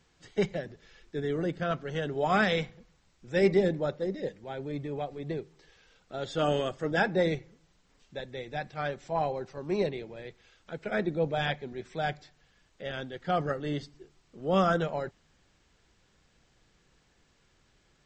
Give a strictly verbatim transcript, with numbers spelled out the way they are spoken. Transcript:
did, did they really comprehend why they did what they did, why we do what we do. Uh, so uh, from that day, that day, that time forward, for me anyway, I've tried to go back and reflect and uh, cover at least one or